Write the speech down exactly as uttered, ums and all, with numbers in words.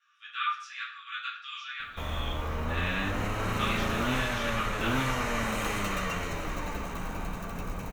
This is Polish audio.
wydawcy, jako redaktorzy, jako